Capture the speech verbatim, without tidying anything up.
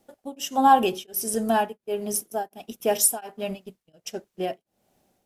konuşmalar geçiyor. Sizin verdikleriniz zaten ihtiyaç sahiplerine gitmiyor. Çöple